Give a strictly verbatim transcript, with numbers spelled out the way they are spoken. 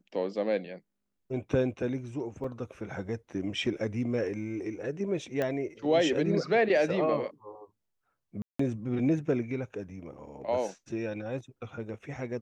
بتوع زمان يعني. انت انت ليك ذوق برضك في الحاجات مش القديمه، ال- القديمه ش- يعني مش شوية قديمه بالنسبة قوي لي بس قديمة اه بقى. آه. بالنسبه بالنسبه لجيلك قديمه اه، اه. بس يعني عايز اقول لك حاجه، في حاجات